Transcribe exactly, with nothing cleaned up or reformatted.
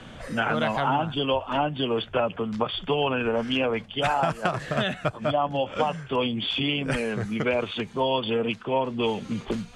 No, no, Angelo, Angelo è stato il bastone della mia vecchiaia. Abbiamo fatto insieme diverse cose. Ricordo